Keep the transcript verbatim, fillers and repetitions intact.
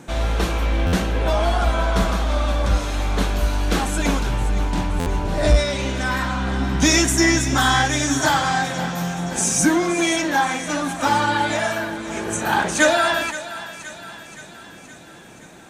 Hey now, this is my desire. Zoom me like a fire. It's not just